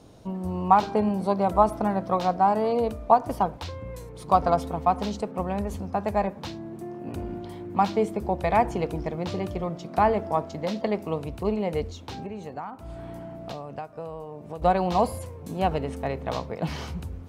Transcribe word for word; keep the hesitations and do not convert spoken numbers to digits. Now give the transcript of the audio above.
Marte în zodia voastră în retrogradare poate să scoate la suprafață niște probleme de sănătate care... Marte este cu operațiile, cu intervențiile chirurgicale, cu accidentele, cu loviturile, deci grijă, da? Dacă vă doare un os, ia vedeți care e treaba cu el.